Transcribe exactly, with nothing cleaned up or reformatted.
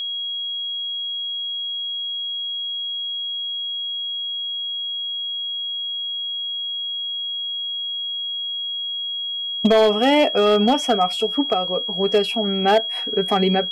Bah en vrai, euh, moi ça marche surtout par rotation de map, enfin les maps